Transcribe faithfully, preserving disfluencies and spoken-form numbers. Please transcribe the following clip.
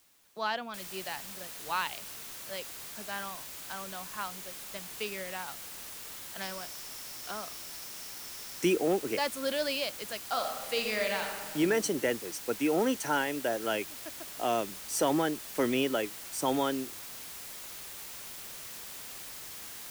"Well, I don't wanna do that." He's like, "Why?" Like, "'Cause I don't I don't know how." He's like, "Then figure it out." And I went, "Oh." The on okay. That's literally it. It's like, "Oh, figure it out." You mentioned dentist, but the only time that, like, um, someone for me, like, someone